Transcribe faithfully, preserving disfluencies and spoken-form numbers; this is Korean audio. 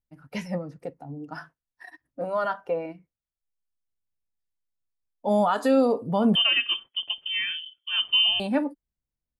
갖게 되면 좋겠다, 뭔가. 응원할게. 어, 아주 먼 해볼게.